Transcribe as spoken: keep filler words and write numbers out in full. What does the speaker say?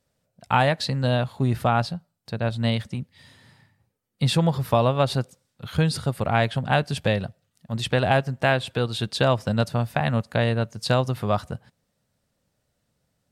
Ajax in de goede fase, twintig negentien. In sommige gevallen was het gunstiger voor Ajax om uit te spelen. Want die spelen uit en thuis speelden ze hetzelfde. En dat van Feyenoord kan je dat hetzelfde verwachten.